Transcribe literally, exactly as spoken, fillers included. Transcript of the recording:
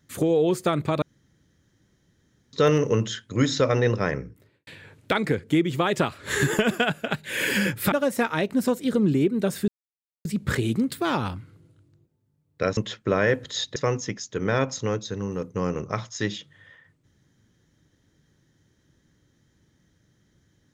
Frohe Ostern, Pater. Ostern und Grüße an den Rhein. Danke, gebe ich weiter. Anderes Ereignis aus Ihrem Leben, das für Sie prägend war? Das bleibt der zwanzigster März neunzehnhundertneunundachtzig.